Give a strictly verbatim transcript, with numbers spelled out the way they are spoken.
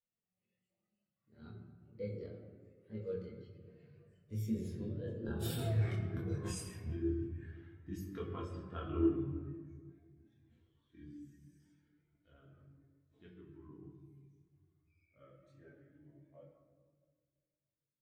Yeah, danger, hypertension. This is smoother now. This capacitor is uh, capable of uh, tearing your heart.